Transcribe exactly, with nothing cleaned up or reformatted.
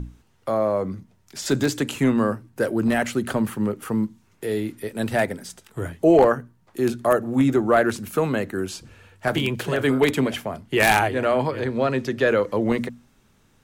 um, sadistic humor that would naturally come from a, from a, an antagonist? Right. Or is are we, the writers and filmmakers, having, having way too much fun? Yeah. You yeah, know, yeah. and wanting to get a, a wink